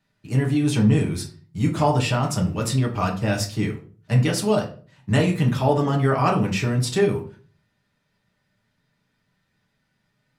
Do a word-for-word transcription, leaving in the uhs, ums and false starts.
Interviews or news, you call the shots on what's in your podcast queue. And guess what? Now you can call them on your auto insurance too.